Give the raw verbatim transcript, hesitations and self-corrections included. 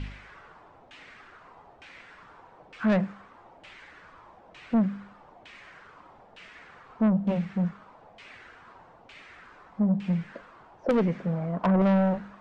はい。うん。うん、うん、うん。うん、うん。そうですね。あの、